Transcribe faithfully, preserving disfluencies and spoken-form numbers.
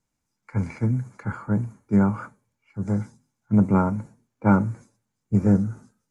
Cynllun, cychwyn, diolch, llyfr, yn y blaen, dan, i ddim.